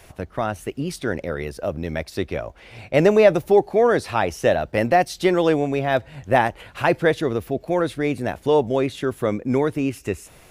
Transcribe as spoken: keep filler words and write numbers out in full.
across the eastern areas of New Mexico. And then we have the Four Corners high setup, and that's generally when we have that high pressure over the Four Corners region, that flow of moisture from northeast to